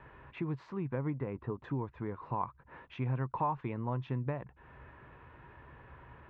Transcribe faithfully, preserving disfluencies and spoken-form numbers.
She would sleep every day till two or three o'clock. She had her coffee and lunch in bed.